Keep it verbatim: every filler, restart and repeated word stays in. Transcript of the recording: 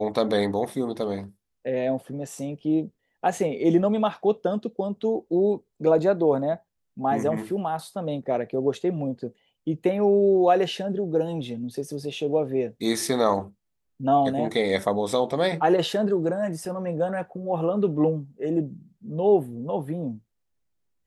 Bom também, bom filme também. É um filme assim que, assim, ele não me marcou tanto quanto o Gladiador, né? Mas é um Uhum. filmaço também, cara, que eu gostei muito. E tem o Alexandre o Grande, não sei se você chegou a ver. Esse não. Não, É com né? quem? É famosão também? Alexandre o Grande, se eu não me engano, é com Orlando Bloom. Ele novo, novinho.